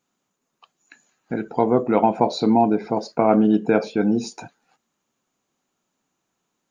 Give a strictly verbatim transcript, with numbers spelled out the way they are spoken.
Elle provoque le renforcement des forces paramilitaires sionistes.